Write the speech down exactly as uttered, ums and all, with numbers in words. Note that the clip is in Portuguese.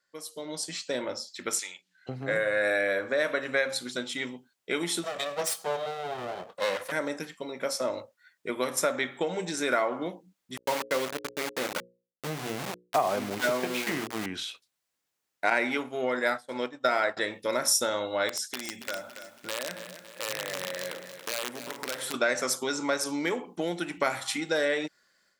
transformam sistemas. Tipo assim, uhum. é, verbo, advérbio, substantivo. Eu estudo línguas como é, ferramenta de comunicação. Eu gosto de saber como dizer algo de forma que a outra pessoa entenda. Uhum. Ah, é muito então, efetivo isso. Aí eu vou olhar a sonoridade, a entonação, a escrita, né? É, aí eu vou procurar estudar essas coisas, mas o meu ponto de partida é